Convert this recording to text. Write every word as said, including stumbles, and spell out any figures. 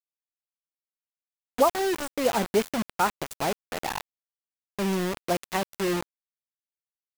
What was the audition process like for that? And, like, how to